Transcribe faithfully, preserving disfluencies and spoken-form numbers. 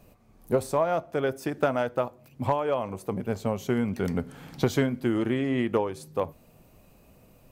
Jos sä ajattelet sitä näitä hajaannusta, miten se on syntynyt, se syntyy riidoista,